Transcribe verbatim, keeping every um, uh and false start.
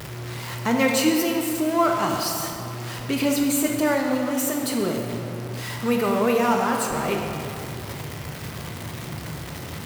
And they're choosing for us because we sit there and we listen to it. And we go, oh yeah, that's right.